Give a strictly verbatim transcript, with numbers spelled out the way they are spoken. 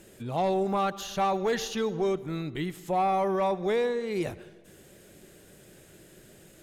How much I wish you wouldn't be far away.